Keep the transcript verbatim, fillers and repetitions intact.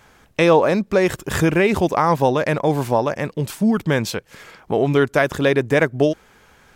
E L N pleegt geregeld aanvallen en overvallen en ontvoert mensen. Waaronder een tijd geleden Dirk Bol.